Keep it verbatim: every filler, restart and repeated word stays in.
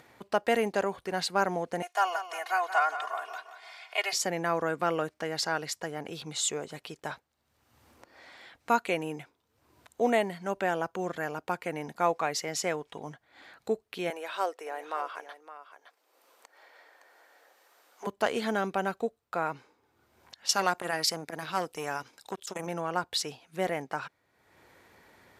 mutta perintöruhtinas varmuuteni tallattiin rauta-anturoilla. Edessäni nauroi valloittaja saalistajan ihmissyöjä Kita. Pakenin. Unen nopealla purreella pakenin kaukaiseen seutuun, kukkien ja haltiain maahan. Mutta ihanampana kukkaa, salaperäisempänä haltijaa, kutsui minua lapsi verentah.